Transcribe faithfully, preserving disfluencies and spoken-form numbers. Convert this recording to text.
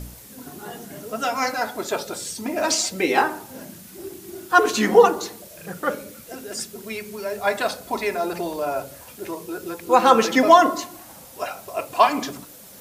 Well, that, that was just a smear. A smear? How much do you want? we, we, I just put in a little... Uh, little, little well, how much do you want? Well, a pint of